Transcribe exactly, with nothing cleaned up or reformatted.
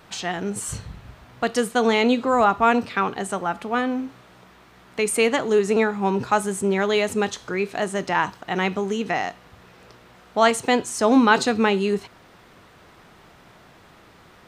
options. But does the land you grew up on count as a loved one? They say that losing your home causes nearly as much grief as a death, and I believe it. Well, I spent so much of my youth